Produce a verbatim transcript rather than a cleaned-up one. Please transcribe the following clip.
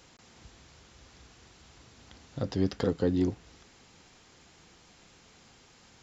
ответ крокодил